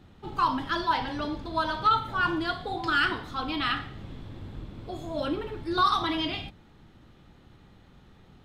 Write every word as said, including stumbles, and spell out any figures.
กล่อมมันอร่อยมันลงตัวแล้วก็ความเนื้อปูม้าของเขาเนี่ยนะโอ้โหนี่มันเลาะออกมายังไงได้